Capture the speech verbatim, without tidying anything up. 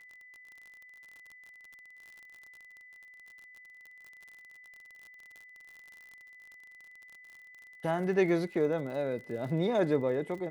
Kendi de gözüküyor değil mi? Evet ya. Niye acaba ya? Çok